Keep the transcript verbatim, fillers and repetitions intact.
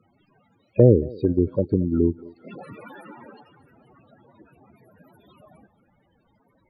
Eh, hey, celle de Fontainebleau.